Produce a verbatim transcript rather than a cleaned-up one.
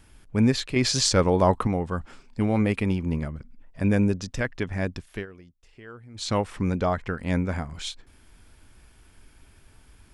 When this case is settled, I'll come over, and we'll make an evening of it." And then the detective had to fairly tear himself from the doctor and the house.